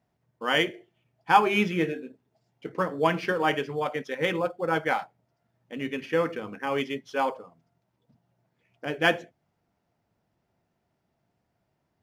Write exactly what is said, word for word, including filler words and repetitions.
right? How easy is it to print one shirt like this and walk in and say, hey, look what I've got. And you can show it to them, and how easy it to sell to them. That, that's